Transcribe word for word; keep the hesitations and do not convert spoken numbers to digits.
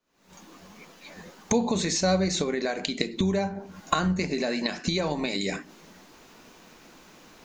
Poco se sabe sobre la arquitectura antes de la dinastía omeya.